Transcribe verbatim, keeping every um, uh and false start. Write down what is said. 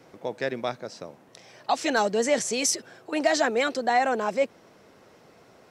qualquer embarcação. Ao final do exercício, o engajamento da aeronave